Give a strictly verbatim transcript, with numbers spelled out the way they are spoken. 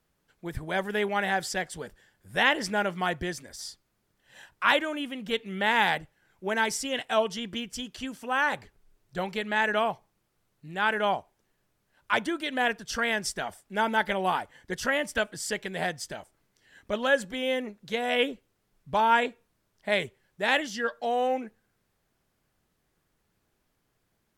with whoever they want to have sex with. That is none of my business. I don't even get mad when I see an L G B T Q flag. Don't get mad at all. Not at all. I do get mad at the trans stuff. No, I'm not going to lie. The trans stuff is sick in the head stuff. But lesbian, gay, bi, hey, that is your own